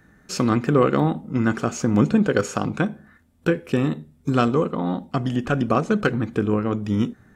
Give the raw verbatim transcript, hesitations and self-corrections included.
Sono anche loro una classe molto interessante perché la loro abilità di base permette loro di